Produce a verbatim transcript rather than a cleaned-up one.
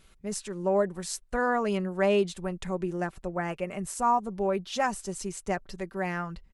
Mister Lord was thoroughly enraged when Toby left the wagon and saw the boy just as he stepped to the ground.